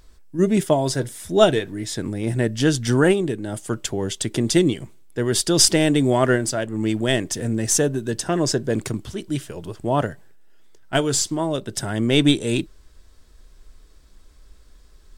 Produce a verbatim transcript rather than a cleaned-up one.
Ruby Falls had flooded recently and had just drained enough for tours to continue. There was still standing water inside when we went, and they said that the tunnels had been completely filled with water. I was small at the time, maybe eight.